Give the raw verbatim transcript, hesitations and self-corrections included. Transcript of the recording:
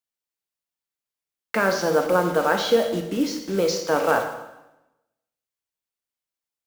Casa de planta baixa i pis més terrat.